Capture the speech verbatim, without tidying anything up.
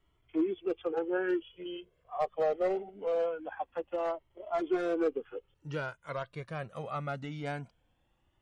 كيثبت هەمایەکی عاقلانە و لە حقیقەتە ئاجایە نەدەفێت. جا ڕاکیەکان ئەو ئامادەییان